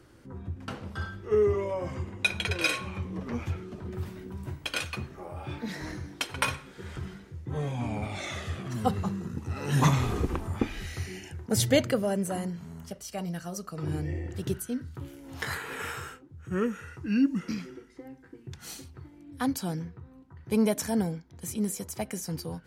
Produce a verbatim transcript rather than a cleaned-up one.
Muss spät geworden sein. Ich hab dich gar nicht nach Hause kommen hören. Wie geht's ihm? Hä? Ihm? Anton. Wegen der Trennung, dass Ines jetzt weg ist und so.